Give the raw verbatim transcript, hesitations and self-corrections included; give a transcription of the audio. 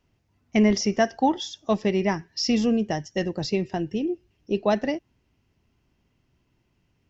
En el citat curs oferirà sis unitats d'educació infantil i quatre